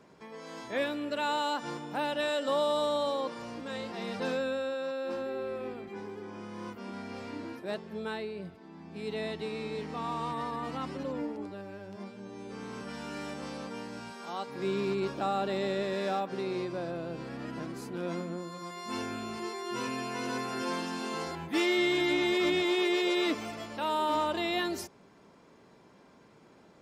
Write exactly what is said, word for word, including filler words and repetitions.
Undra, Herre, låt mig ej dö. Tvätt mig i det dyrbara blodet, att vitare jag bliver än snö. Vitare än